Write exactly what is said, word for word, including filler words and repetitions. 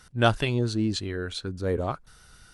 Nothing is easier, said Zadok.